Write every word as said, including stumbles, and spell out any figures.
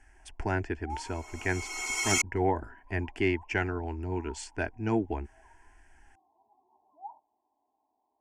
planted himself against the front door and gave general notice that no one